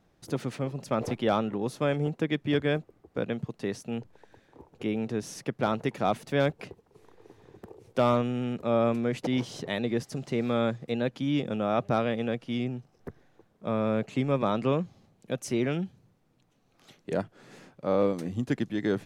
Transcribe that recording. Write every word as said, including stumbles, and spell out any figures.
Was da vor fünfundzwanzig Jahren los war im Hintergebirge bei den Protesten gegen das geplante Kraftwerk. Dann äh, möchte ich einiges zum Thema Energie, erneuerbare Energien, äh, Klimawandel erzählen. Ja, äh, Hintergebirge